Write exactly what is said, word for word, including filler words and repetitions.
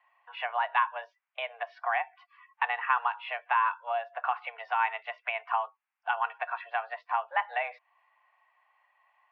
much of like that was in the script, and then how much of that was the costume designer just being told, I wanted the costume designer was just told, let loose.